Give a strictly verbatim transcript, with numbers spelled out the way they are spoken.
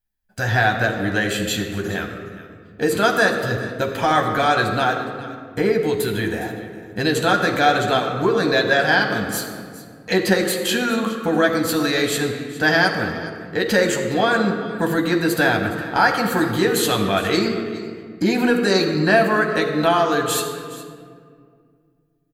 to have that relationship with Him. It's not that the power of God is not able to do that. And it's not that God is not willing that that happens. It takes two for reconciliation to happen. It takes one for forgiveness to happen. I can forgive somebody even if they never acknowledge